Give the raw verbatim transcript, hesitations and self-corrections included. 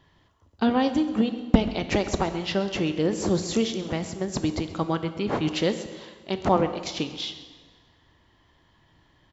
A rising greenback attracts financial traders who switch investments between commodity futures and foreign exchange.